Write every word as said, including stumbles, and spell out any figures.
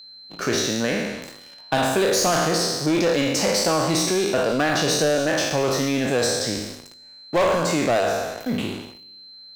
Christianly, and Philip Sykes, reader in textile history at the Manchester Metropolitan University. Welcome to you both. Thank you.